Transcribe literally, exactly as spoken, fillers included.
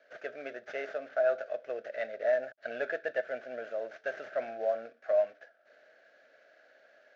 giving me the JSON file to upload to N eight N, and look at the difference in results. This is from one prompt.